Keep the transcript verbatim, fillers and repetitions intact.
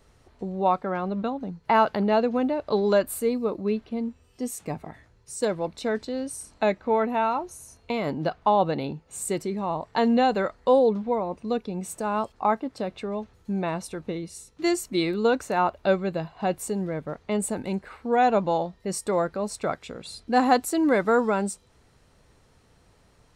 walk around the building. Out another window, let's see what we can discover. Several churches, a courthouse, and the Albany City Hall, another old-world-looking style architectural masterpiece. This view looks out over the Hudson River and some incredible historical structures. The Hudson River runs